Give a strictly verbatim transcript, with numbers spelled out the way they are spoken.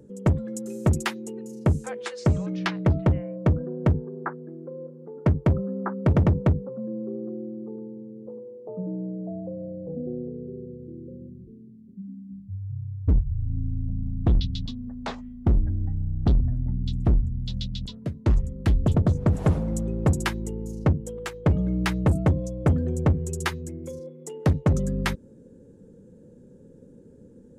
Purchase your tracks today.